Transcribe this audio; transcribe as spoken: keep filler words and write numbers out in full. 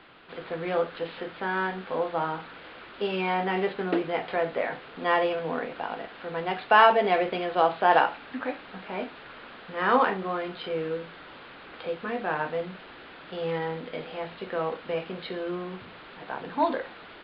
It's a reel, it just sits on, pulls off. And I'm just going to leave that thread there, not even worry about it. For my next bobbin, everything is all set up. Okay. Okay. Now I'm going to take my bobbin, and it has to go back into my bobbin holder.